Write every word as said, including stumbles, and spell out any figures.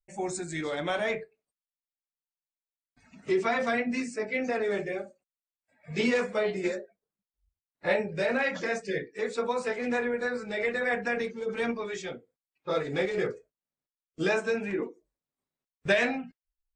force is zero. Am I right? If I find the second derivative df by dx and then I test it, if suppose second derivative is negative at that equilibrium position, sorry, negative, less than zero, then